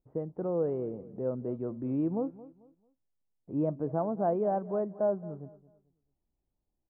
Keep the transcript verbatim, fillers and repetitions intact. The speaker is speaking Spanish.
centro de, de donde yo vivimos y empezamos ahí a dar vueltas, nos